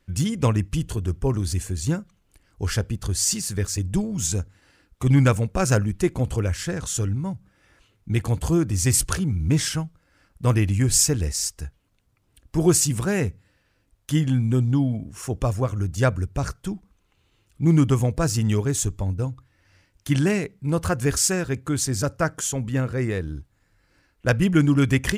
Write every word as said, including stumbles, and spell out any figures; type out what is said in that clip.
dit dans l'épître de Paul aux Éphésiens, au chapitre six, verset douze, que nous n'avons pas à lutter contre la chair seulement, mais contre des esprits méchants dans les lieux célestes. Pour aussi vrai qu'il ne nous faut pas voir le diable partout, nous ne devons pas ignorer cependant qu'il est notre adversaire et que ses attaques sont bien réelles. La Bible nous le décrit